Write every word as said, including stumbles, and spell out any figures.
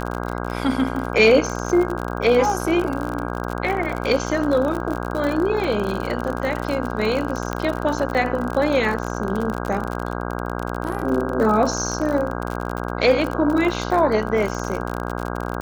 Esse, esse, é, esse eu não acompanhei. Eu tô até aqui vendo que eu posso até acompanhar, assim, tá? Nossa, ele como é a história desse?